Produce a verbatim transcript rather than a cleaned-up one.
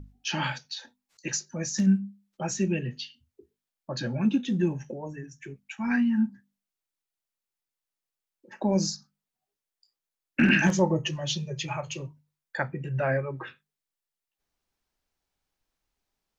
chart expressing possibility. What I want you to do, of course, is to try and, of course, I forgot to mention that you have to copy the dialogue